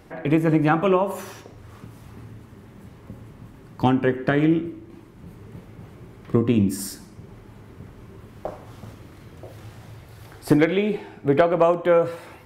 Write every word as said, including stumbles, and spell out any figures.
It is an example of contractile proteins. Similarly, we talk about uh,